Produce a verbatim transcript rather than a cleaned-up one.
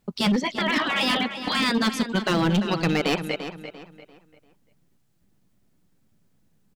Y entonces tal vez ahora ya le puedan dar su protagonismo que merece.